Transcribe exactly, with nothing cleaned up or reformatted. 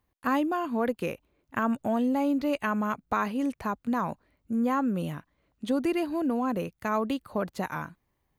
ᱟᱭᱢᱟ ᱦᱚᱲᱜᱮ ᱟᱢ ᱚᱱᱞᱟᱭᱤᱱ ᱨᱮ ᱟᱢᱟᱜ ᱯᱟᱹᱦᱤᱞ ᱛᱷᱟᱯᱱᱟᱣ ᱧᱟᱢ ᱢᱮᱭᱟ, ᱡᱩᱫᱤ ᱨᱮᱦᱚᱸ ᱱᱚᱣᱟ ᱨᱮ ᱠᱟᱹᱣᱰᱤ ᱠᱷᱚᱨᱪᱟᱜᱼᱟ ᱾